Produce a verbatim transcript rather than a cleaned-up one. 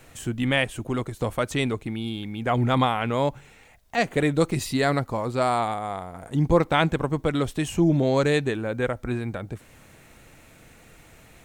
su di me, su quello che sto facendo, che mi, mi dà una mano, eh, credo che sia una cosa importante proprio per lo stesso umore del, del rappresentante.